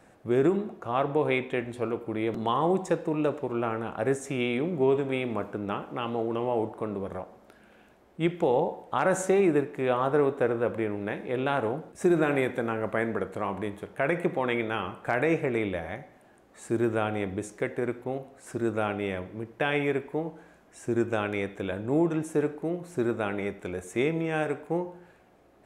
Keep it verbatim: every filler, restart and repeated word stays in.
வெறும் கார்போஹைட்ரேட்னு சொல்லக்கூடிய மாவுச்சத்துள்ள பொருளான அரிசியையும் கோதுமையும் மட்டும்தான் நாம் உணவாக உட்கொண்டு வர்றோம். இப்போது அரசே இதற்கு ஆதரவு தருது அப்படின்னு எல்லாரும் சிறுதானியத்தை நாங்கள் பயன்படுத்துகிறோம் அப்படின்னு சொல்லி கடைக்கு போனீங்கன்னா கடைகளில் சிறுதானிய பிஸ்கட் இருக்கும், சிறுதானிய மிட்டாய் இருக்கும், சிறுதானியத்தில் நூடுல்ஸ் இருக்கும், சிறுதானியத்தில் சேமியா இருக்கும்,